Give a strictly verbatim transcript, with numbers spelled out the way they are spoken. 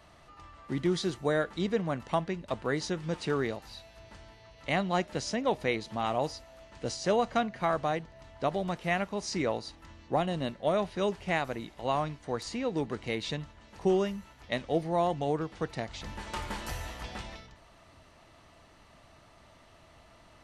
reduces wear even when pumping abrasive materials. And like the single-phase models, the silicon carbide double mechanical seals run in an oil-filled cavity, allowing for seal lubrication, cooling, and overall motor protection.